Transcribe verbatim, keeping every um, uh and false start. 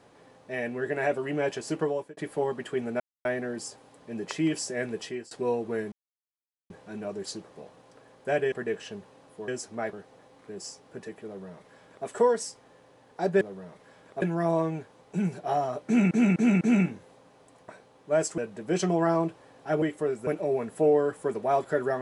And we're going to have a rematch of Super Bowl fifty-four between the Niners and the Chiefs, and the Chiefs will win another Super Bowl. That is prediction for his my this particular round. Of course, I've been around. I've been wrong. uh, last week, the divisional round, I wait for the oh and four for the wild card round.